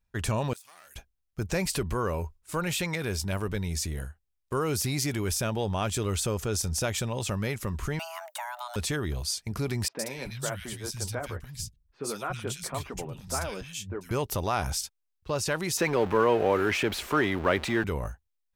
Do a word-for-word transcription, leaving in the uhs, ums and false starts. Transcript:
Home was hard, but thanks to Burrow, furnishing it has never been easier. Burrow's easy-to-assemble modular sofas and sectionals are made from premium durable materials, including stain and scratch-resistant fabrics. So they're not just comfortable and stylish, they're built to last. Plus, every single Burrow order ships free right to your door.